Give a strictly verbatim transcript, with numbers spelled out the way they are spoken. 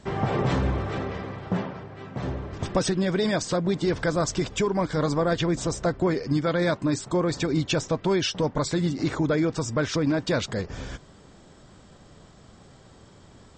В последнее время события в казахских тюрьмах разворачиваются с такой невероятной скоростью и частотой, что проследить их удается с большой натяжкой.